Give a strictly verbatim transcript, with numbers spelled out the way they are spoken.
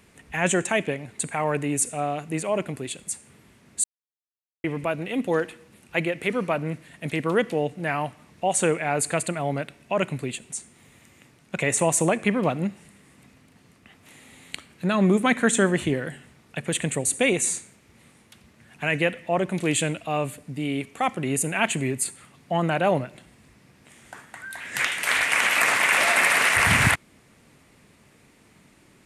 Azure typing to power these, uh, these auto-completions. So paper button import, I get paper button and paper ripple now also as custom element auto-completions. OK, so I'll select paper button. And now I'll move my cursor over here. I push control space. And I get auto-completion of the properties and attributes on that element.